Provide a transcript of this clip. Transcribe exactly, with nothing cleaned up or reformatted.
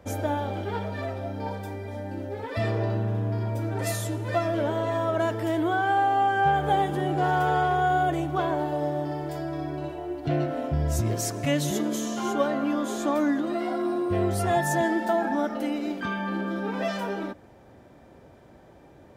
Su palabra que no ha de llegar igual, si es que sus sueños son luces en torno a ti.